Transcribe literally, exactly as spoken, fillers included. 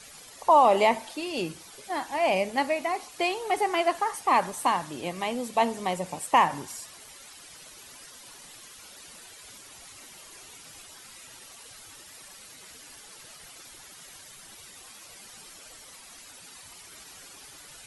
Olha, aqui, na- é, na verdade tem, mas é mais afastado, sabe? É mais os bairros mais afastados.